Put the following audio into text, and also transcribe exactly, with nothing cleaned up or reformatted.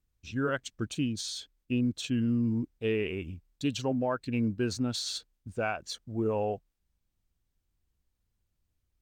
your expertise into a digital marketing business that will